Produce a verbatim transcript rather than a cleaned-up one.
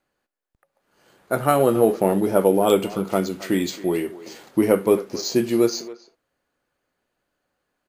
At Highland Hill Farm, we have a lot of different kinds of trees for you. We have both deciduous